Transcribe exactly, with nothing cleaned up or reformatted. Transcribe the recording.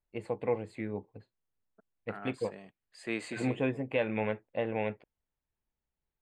es otro residuo, pues. ¿Me Ah, sí. explico? Sí, sí, Entonces, sí. muchos dicen que al momento, el momento